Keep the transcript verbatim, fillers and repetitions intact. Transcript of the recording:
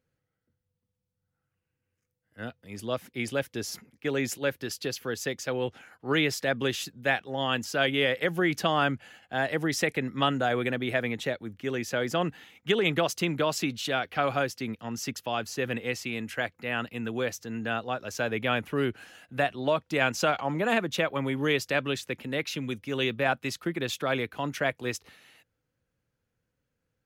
Uh, he's left. He's left us. Gilly's left us just for a sec, so we'll re-establish that line. So yeah, every time, uh, every second Monday, we're going to be having a chat with Gilly. So he's on Gilly and Goss. Tim Gossage uh, co-hosting on six five seven S E N track down in the West, and uh, like they say, they're going through that lockdown. So I'm going to have a chat when we re-establish the connection with Gilly about this Cricket Australia contract list.